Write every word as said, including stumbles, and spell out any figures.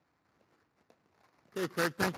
Okay, Craig, thank you.